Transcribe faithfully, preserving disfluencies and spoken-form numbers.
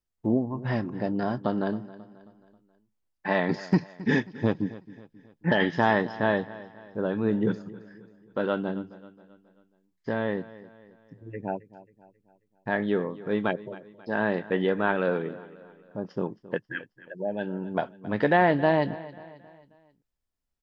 โอ้ก็แพงเหมือนกันนะตอนนั้นแพงแพงใช่ใช่หลายหมื่นอยู่ไปตอนนั้นใช่ใช่ครับแพงอยู่ไม่ใหม่ใช่ไปเยอะมากเลยก็สูงแต่แต่ว่ามันแบบมันก็ได้ได้